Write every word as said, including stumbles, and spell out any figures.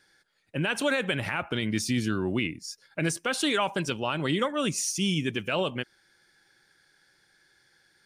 And that's what had been happening to Cesar Ruiz, and especially at offensive line where you don't really see the development.